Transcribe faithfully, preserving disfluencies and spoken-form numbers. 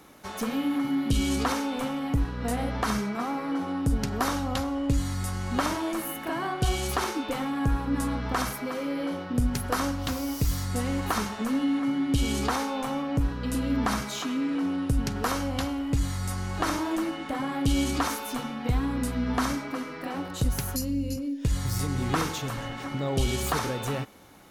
На улице бродя,